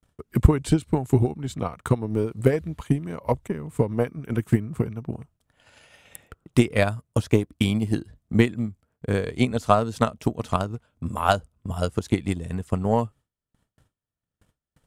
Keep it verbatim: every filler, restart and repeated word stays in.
på et tidspunkt forhåbentlig snart kommer med. Hvad er den primære opgave for manden eller kvinden for ændrebordet? Det er at skabe enighed mellem øh, enogtredive, snart toogtredive, meget, meget forskellige lande. Fra Nord